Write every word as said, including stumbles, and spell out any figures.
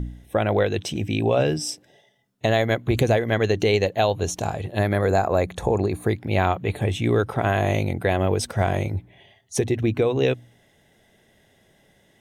in front of where the T V was. And I remember, because I remember the day that Elvis died. And I remember that like totally freaked me out because you were crying and Grandma was crying. So did we go live?